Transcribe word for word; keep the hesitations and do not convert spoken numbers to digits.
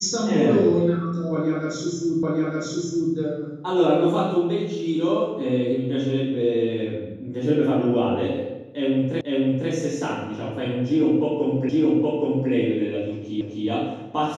Istanbul o in Ehm Anatolia verso sud verso sud? Allora, hanno fatto un bel giro, ehm, che mi piacerebbe mi piacerebbe farlo uguale. È un tre è un trecentosessanta diciamo, fai un giro un po' comple giro un po' completo della Turchia, passi